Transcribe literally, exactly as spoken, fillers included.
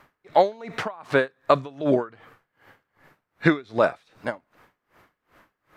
the only prophet of the Lord who is left. Now,